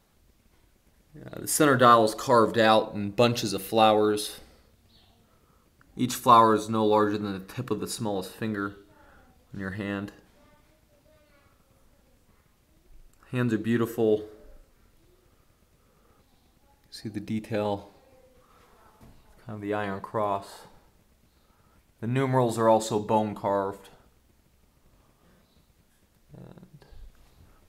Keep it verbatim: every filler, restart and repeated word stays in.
Uh, the center dial is carved out in bunches of flowers. Each flower is no larger than the tip of the smallest finger in your hand. Hands are beautiful. See the detail, kind of the iron cross. The numerals are also bone carved. And